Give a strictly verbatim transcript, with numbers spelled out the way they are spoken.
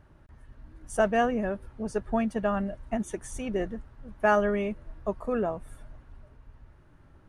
Savelyev was appointed on and succeeded Valery Okulov.